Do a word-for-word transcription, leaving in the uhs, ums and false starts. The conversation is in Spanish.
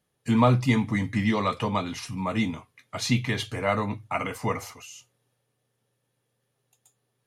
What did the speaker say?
El mal tiempo impidió la toma del submarino, así que esperaron a refuerzos.